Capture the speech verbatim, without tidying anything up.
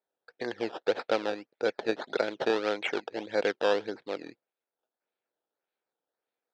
in his testament that his grandchildren should inherit all his money.